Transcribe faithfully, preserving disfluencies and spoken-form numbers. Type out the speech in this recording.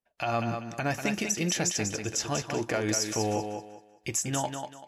Um, and I think it's interesting that the title goes for, it's not